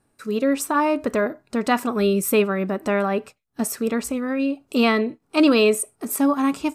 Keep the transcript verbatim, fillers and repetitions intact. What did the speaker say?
sweeter side, but they're they're definitely savory, but they're like a sweeter savory. And anyways, so and I can't